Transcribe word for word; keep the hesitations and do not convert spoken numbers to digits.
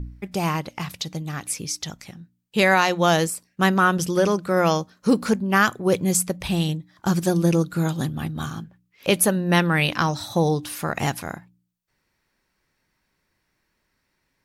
Dad after the Nazis took him. Here I was, my mom's little girl, who could not witness the pain of the little girl in my mom. It's a memory I'll hold forever.